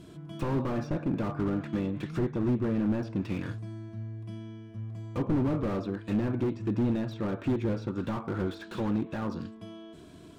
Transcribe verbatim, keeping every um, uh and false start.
followed by a second Docker run command to create the LibreNMS container. Open a web browser and navigate to the D N S or I P address of the Docker host colon eight thousand.